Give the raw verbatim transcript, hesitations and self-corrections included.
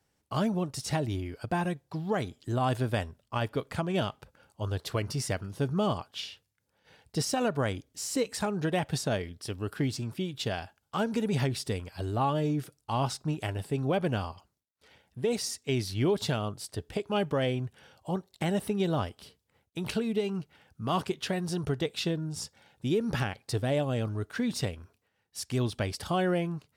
I want to tell you about a great live event I've got coming up on the twenty-seventh of March. To celebrate six hundred episodes of Recruiting Future, I'm going to be hosting a live Ask Me Anything webinar. This is your chance to pick my brain on anything you like, including market trends and predictions, the impact of A I on recruiting, skills-based hiring,